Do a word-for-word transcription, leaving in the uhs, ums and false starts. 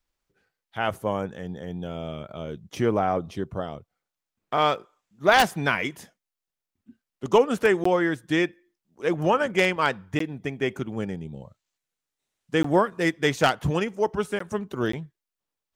have fun and and uh, uh, cheer loud, cheer proud. Uh, last night, the Golden State Warriors did they won a game I didn't think they could win anymore. They weren't. They they shot twenty-four percent from three.